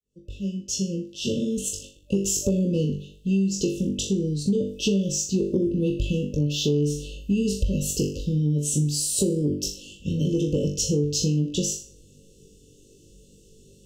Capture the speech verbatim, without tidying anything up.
Painting, just experiment, use different tools, not just your ordinary paintbrushes. Use plastic cards, some salt and a little bit of tilting. Just